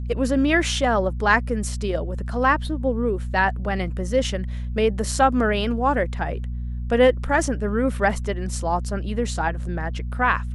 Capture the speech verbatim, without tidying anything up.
It was a mere shell of blackened steel with a collapsible roof that, when in position, made the submarine watertight. But at present the roof rested in slots on either side of the magic craft.